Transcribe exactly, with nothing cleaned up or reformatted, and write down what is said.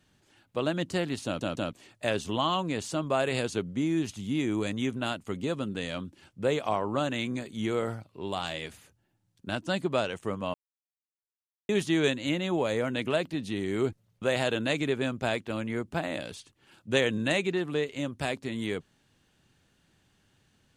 But let me tell you something. As long as somebody has abused you and you've not forgiven them, they are running your life. Now think about it for a moment. If they abused you in any way or neglected you, they had a negative impact on your past. They're negatively impacting your